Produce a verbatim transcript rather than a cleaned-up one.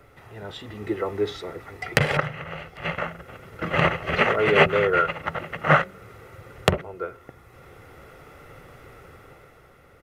And I'll see if you can get it on this side if I can pick it up. It's right in there on the